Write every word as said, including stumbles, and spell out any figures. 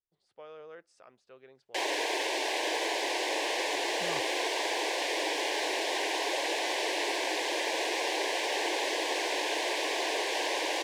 spoiler alerts, I'm still getting spoiled. Oh.